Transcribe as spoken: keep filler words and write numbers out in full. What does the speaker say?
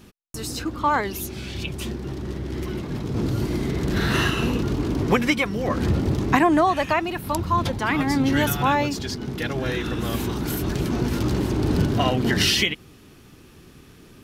There's two cars. When did they get more? I don't know. That guy made a phone call at the diner, and maybe that's why. Let's just get away from them. Oh, you're shitting.